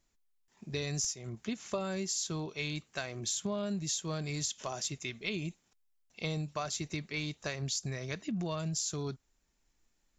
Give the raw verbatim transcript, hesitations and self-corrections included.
Then simplify. So eight times one, this one is positive eight. And positive eight times negative one, so